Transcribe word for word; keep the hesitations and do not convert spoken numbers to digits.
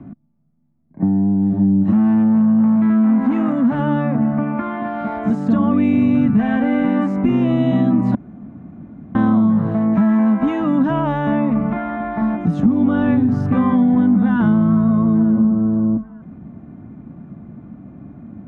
Have you heard the story that is being told? Have you heard there's rumors going round?